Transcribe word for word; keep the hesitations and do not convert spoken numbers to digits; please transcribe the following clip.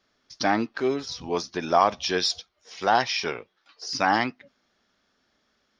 Tankers was the largest flasher sank